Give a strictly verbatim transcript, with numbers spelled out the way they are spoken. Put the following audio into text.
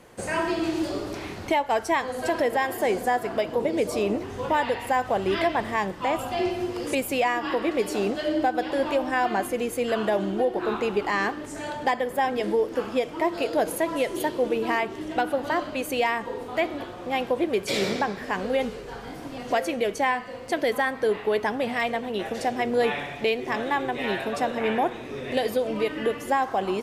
Theo cáo trạng, trong thời gian xảy ra dịch bệnh Covid mười chín, Hoa được giao quản lý các mặt hàng test pê xê rờ Covid mười chín và vật tư tiêu hao mà xê đê xê Lâm Đồng mua của công ty Việt Á. Đạt được giao nhiệm vụ thực hiện các kỹ thuật xét nghiệm SARS-xê o vê hai bằng phương pháp pê xê rờ, test nhanh Covid mười chín bằng kháng nguyên. Quá trình điều tra, trong thời gian từ cuối tháng mười hai năm hai nghìn không trăm hai mươi đến tháng năm năm hai nghìn không trăm hai mươi mốt, lợi dụng việc được giao quản lý